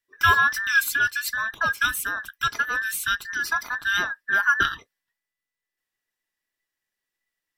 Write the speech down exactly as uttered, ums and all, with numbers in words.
quarante-dix lotissement Province quatre-vingt-dix-sept deux cent trente et un, Le Rabat.